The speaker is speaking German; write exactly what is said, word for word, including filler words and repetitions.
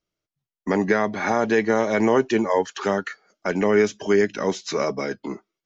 Man gab Hardegger erneut den Auftrag, ein neues Projekt auszuarbeiten.